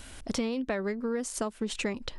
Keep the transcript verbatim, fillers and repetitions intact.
attained by rigorous self-restraint.